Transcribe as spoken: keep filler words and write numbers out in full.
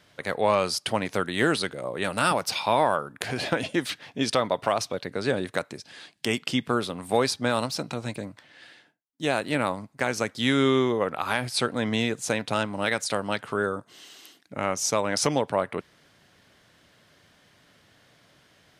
like it was twenty, thirty years ago. You know, now it's hard because you've, he's talking about prospecting because, you know, you've got these gatekeepers and voicemail. And I'm sitting there thinking, yeah, you know, guys like you and I, certainly me at the same time when I got started my career uh, selling a similar product,